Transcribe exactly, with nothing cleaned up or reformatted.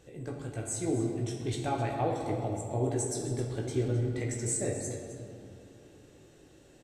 Die Interpretation entspricht dabei auch dem Aufbau des zu interpretierenden Textes selbst.